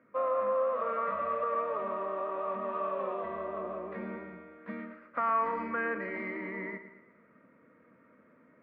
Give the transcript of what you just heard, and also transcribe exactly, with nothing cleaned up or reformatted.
How many